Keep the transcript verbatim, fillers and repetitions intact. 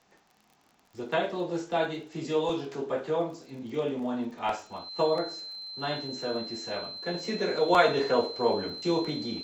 The title of the study, Physiological Patterns in Early Morning Asthma, Thorax, nineteen seventy-seven. Consider a wider health problem, C O P D.